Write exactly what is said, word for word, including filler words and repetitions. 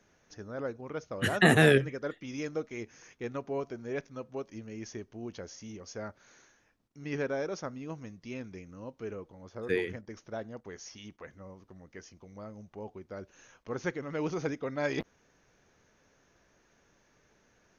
si no era algún restaurante, ¿no? Tiene que estar pidiendo que, que no puedo tener esto, no puedo... Y me dice, pucha, sí, o sea, mis verdaderos amigos me entienden, ¿no? Pero cuando salgo con Sí. gente extraña, pues sí, pues no, como que se incomodan un poco y tal. Por eso es que no me gusta salir con nadie.